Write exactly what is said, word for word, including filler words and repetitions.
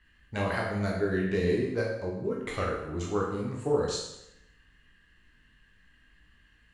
Now, it happened that very day that a woodcutter was working in the forest.